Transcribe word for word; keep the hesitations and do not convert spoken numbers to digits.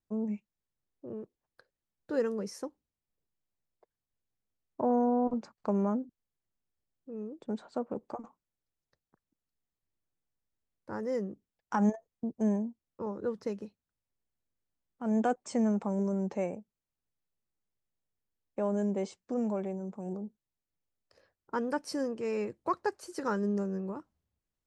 네. 음, 또 이런 거 있어? 어, 잠깐만. 음, 좀 찾아볼까? 나는, 안, 음, 어, 너부터 얘기해. 안 닫히는 방문 대 여는데 십 분 걸리는 방문. 안 다치는 게 꽉 다치지가 않는다는 거야?